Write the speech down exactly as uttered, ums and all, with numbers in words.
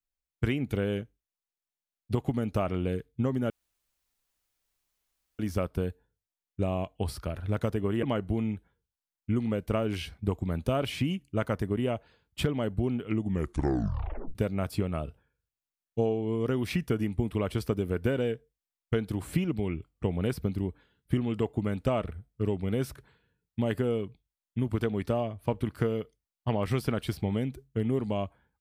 printre documentarele nominalizate la Oscar, la categoria mai bun lungmetraj documentar și la categoria cel mai bun lungmetraj internațional. O reușită din punctul acesta de vedere pentru filmul românesc, pentru filmul documentar românesc, mai că nu putem uita faptul că am ajuns în acest moment în urma